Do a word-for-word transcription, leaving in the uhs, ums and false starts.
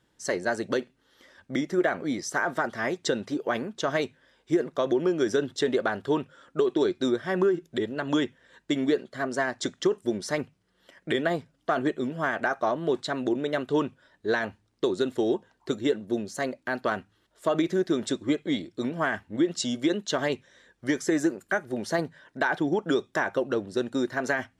xảy ra dịch bệnh. Bí thư Đảng ủy xã Vạn Thái Trần Thị Oánh cho hay, hiện có bốn mươi người dân trên địa bàn thôn, độ tuổi từ hai mươi đến năm mươi, tình nguyện tham gia trực chốt vùng xanh. Đến nay, toàn huyện Ứng Hòa đã có một trăm bốn mươi lăm thôn, làng, tổ dân phố thực hiện vùng xanh an toàn. Phó Bí thư Thường trực huyện ủy Ứng Hòa Nguyễn Chí Viễn cho hay, việc xây dựng các vùng xanh đã thu hút được cả cộng đồng dân cư tham gia.